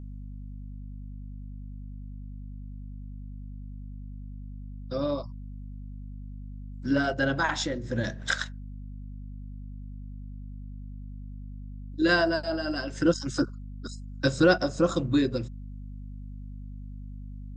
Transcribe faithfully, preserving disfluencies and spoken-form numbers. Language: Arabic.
اه. لا ده انا بعشق الفراخ. لا لا لا لا، الفراخ الفراخ الفراخ الفراخ البيضة.